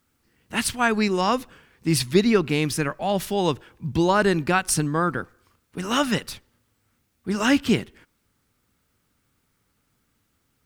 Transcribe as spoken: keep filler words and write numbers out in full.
That's why we love these video games that are all full of blood and guts and murder. We love it. We like it.